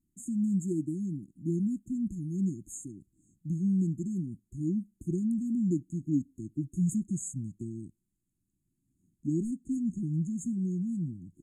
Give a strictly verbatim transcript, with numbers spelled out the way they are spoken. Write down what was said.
식민지에 대한 명확한 방안이 없어 미국민들은 더욱 불안감을 느끼고 있다고 분석했습니다. 열악한 경제 상황은